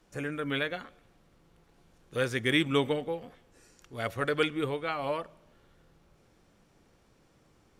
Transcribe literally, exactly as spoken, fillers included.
cylinder मिलेगा तो ऐसे गरीब लोगों को वो अफोर्डेबल भी होगा और